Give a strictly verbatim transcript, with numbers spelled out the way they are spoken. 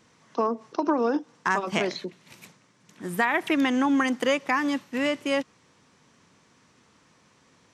Po, po provoj. Atëherë. Zarfi me numrin tre ka një pyetje